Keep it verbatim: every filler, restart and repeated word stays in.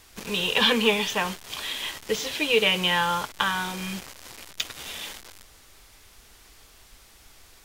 me on here. So this is for you, Danielle. Um,